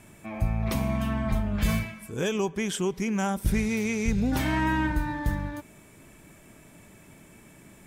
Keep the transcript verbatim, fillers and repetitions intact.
Θέλω πίσω την αφή μου.